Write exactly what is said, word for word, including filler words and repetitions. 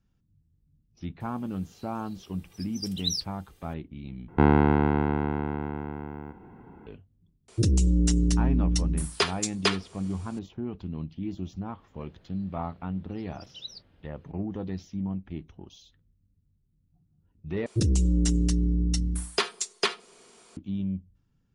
Sie kamen und sahen's und blieben den Tag bei ihm. Einer von den Zweien, die es von Johannes hörten und Jesus nachfolgten, war Andreas, der Bruder des Simon Petrus. Der ihm